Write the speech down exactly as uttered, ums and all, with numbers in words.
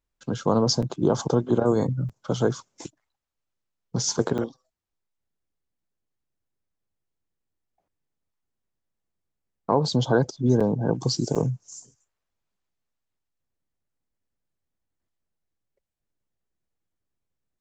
مش وانا مثلا كبير فترة كبيرة أوي يعني، فشايفه. بس فاكر. اه بس مش حاجات كبيرة يعني، حاجات بسيطة أوي.